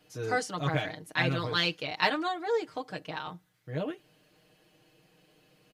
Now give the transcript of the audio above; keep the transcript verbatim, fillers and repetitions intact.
a, personal okay. preference. I, I don't like it. I'm not really a cold cut gal. Really?